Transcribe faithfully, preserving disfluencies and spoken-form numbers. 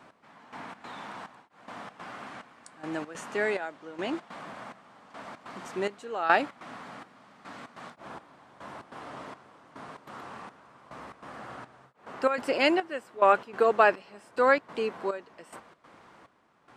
And the wisteria are blooming. It's mid-July. Towards the end of this walk, you go by the historic Deepwood